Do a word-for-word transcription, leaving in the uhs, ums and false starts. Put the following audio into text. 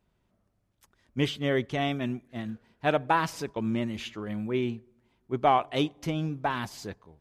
Missionary came and, and had a bicycle ministry, and we, we bought eighteen bicycles.